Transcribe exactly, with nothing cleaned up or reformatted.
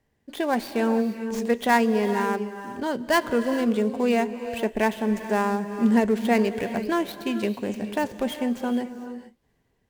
Uczyła się zwyczajnie na, no tak, rozumiem, dziękuję, przepraszam za naruszenie prywatności, dziękuję za czas poświęcony.